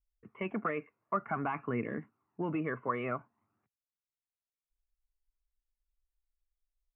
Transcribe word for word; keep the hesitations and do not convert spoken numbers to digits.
take a break, or come back later. We'll be here for you.